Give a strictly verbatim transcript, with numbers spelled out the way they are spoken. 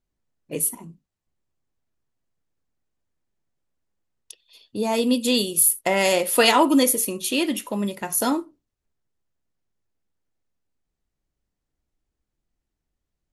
Pois é. E aí me diz, é, foi algo nesse sentido de comunicação?